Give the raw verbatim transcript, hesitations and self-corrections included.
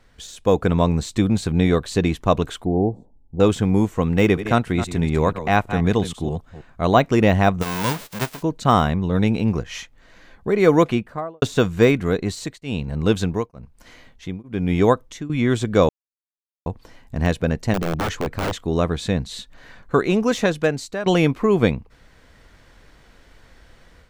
spoken among the students of New York City's public school. Those who move from native countries to New York after middle school are likely to have the most difficult time learning English. Radio rookie Carla Saavedra is sixteen and lives in Brooklyn. She moved to New York two years ago and has been attending Bushwick High School ever since. Her English has been steadily improving.